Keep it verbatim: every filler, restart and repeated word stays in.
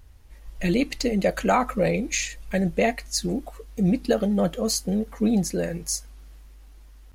Er lebte in der Clark Range, einem Bergzug im mittleren Nordosten Queenslands.